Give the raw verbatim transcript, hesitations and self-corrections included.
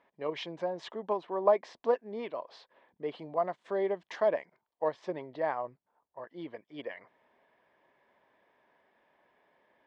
Notions and scruples were like split needles, making one afraid of treading, or sitting down, or even eating.